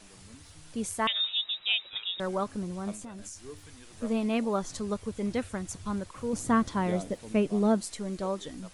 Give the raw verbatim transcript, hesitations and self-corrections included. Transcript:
These savages are welcome in one sense, for they enable us to look with indifference upon the cruel satires that fate loves to indulge in.